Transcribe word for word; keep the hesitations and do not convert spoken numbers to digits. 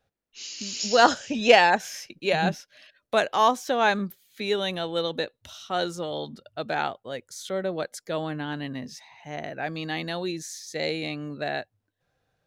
Well, yes, Mhm. yes, but also I'm feeling a little bit puzzled about, like, sorta what's going on in his head. I mean, I know he's saying that